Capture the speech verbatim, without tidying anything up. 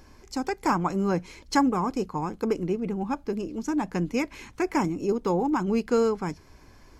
cho tất cả mọi người. Trong đó thì có cái bệnh lý về đường hô hấp tôi nghĩ cũng rất là cần thiết. Tất cả những yếu tố mà nguy cơ và